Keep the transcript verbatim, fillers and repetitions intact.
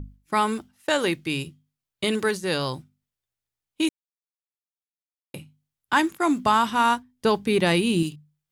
from Felipe in Brazil. He said, I'm from Barra do Piraí,